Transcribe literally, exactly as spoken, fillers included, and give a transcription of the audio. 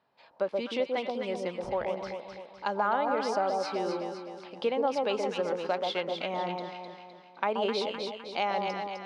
But future thinking is important. Allowing yourself to get in those spaces of reflection and ideation and